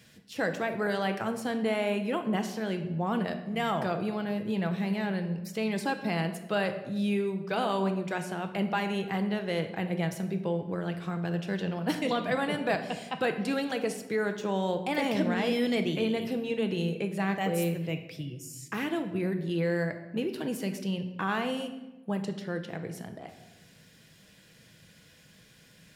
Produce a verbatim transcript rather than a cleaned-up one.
church, right? Where like on Sunday, you don't necessarily want to no. go. You want to, you know, hang out and stay in your sweatpants, but you go and you dress up. And by the end of it, and again, some people were like harmed by the church. I don't want to lump everyone in, but, but doing like a spiritual in thing, a community, right? In a community. Exactly. That's the big piece. I had a weird year, maybe twenty sixteen. I went to church every Sunday.